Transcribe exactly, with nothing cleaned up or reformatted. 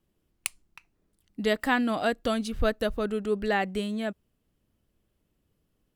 Ɖeka nɔ etɔ̃ dzi ƒe teƒeɖoɖo blaade nye